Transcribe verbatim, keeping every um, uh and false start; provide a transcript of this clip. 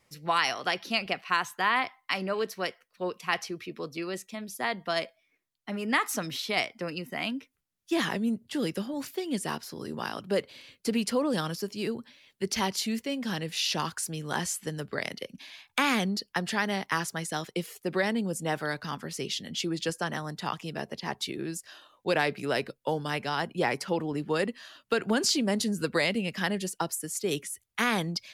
is wild. I can't get past that. I know it's what, quote, tattoo people do, as Kim said, but I mean, that's some shit, don't you think? Yeah, I mean, Julie, the whole thing is absolutely wild. But to be totally honest with you, the tattoo thing kind of shocks me less than the branding. And I'm trying to ask myself, if the branding was never a conversation and she was just on Ellen talking about the tattoos, would I be like, oh my God? Yeah, I totally would. But once she mentions the branding, it kind of just ups the stakes. And